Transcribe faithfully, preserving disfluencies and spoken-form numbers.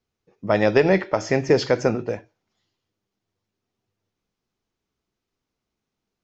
Baina denek pazientzia eskatzen dute.